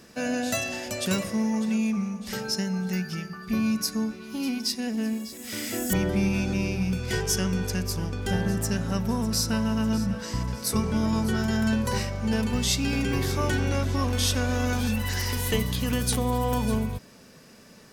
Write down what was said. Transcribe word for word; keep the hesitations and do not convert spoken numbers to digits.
جوونیم زندگی بی تو هیچه، میبینی سمت تو پرت حواسم، تو با من نباشی میخوام نباشم، فکر تو